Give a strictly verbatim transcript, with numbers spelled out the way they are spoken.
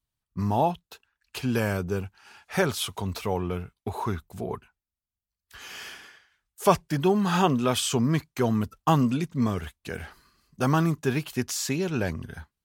mat, kläder, hälsokontroller och sjukvård. Fattigdom handlar så mycket om ett andligt mörker där man inte riktigt ser längre